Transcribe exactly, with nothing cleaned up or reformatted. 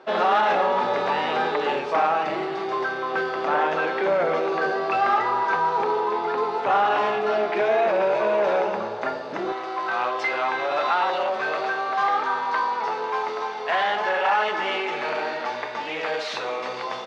I hope if I find a girl, find a girl, I'll tell her I love her and that I need her, need her so.